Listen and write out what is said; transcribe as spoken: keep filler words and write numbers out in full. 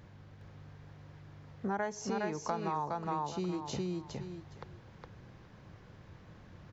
на Россию, на Россию канал, канал включите.